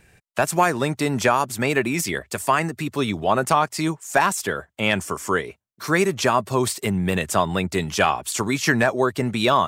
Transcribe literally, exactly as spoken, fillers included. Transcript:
That's why LinkedIn Jobs made it easier to find the people you want to talk to faster and for free. Create a job post in minutes on LinkedIn Jobs to reach your network and beyond.